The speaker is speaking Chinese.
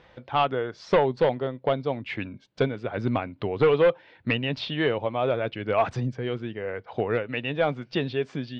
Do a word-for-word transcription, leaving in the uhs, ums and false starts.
它的受众跟观众群真的是还是蛮多，所以我说每年七月有环保大家觉得啊，自行车又是一个火热，每年这样子间歇刺激，